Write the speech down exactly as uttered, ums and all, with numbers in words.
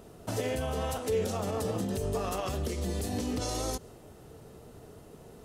Ea, ea,